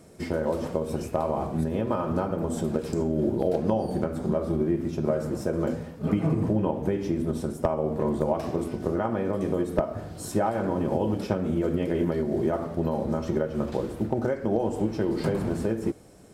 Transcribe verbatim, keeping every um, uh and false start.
Više očito sredstava nema, nadamo se da će u ovom novom financijskom razdoblju dvije tisuće dvadeset sedme biti puno veći iznos sredstava upravo za ovakvu vrstu programa, jer on je doista sjajan, on je odličan i od njega imaju jako puno naših građana korist. Konkretno u ovom slučaju šest mjeseci